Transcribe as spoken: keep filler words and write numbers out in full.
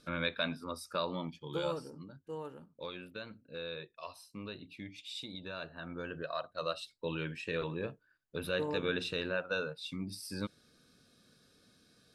mekanizması kalmamış oluyor Doğru, aslında. doğru. O yüzden e, aslında iki üç kişi ideal. Hem böyle bir arkadaşlık oluyor, bir şey oluyor. Özellikle Doğru. böyle şeylerde de. Şimdi sizin